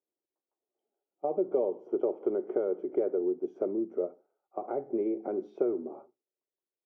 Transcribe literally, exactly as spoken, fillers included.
Other gods that often occur together with the Samudra are Agni and Soma.